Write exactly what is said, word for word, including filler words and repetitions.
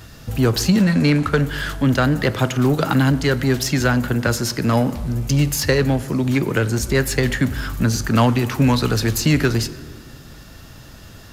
Biopsien entnehmen können und dann der Pathologe anhand der Biopsie sagen können, das ist genau die Zellmorphologie oder das ist der Zelltyp und das ist genau der Tumor, sodass wir zielgerichtet